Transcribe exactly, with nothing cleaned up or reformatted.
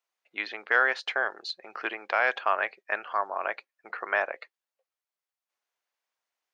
using various terms including diatonic, enharmonic, and chromatic.